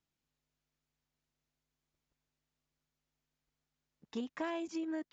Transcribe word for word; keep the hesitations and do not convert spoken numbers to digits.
議会事務